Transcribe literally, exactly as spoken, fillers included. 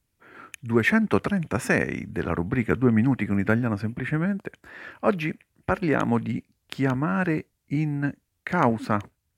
duecentotrentasei della rubrica due minuti con italiano semplicemente. Oggi parliamo di chiamare in causa.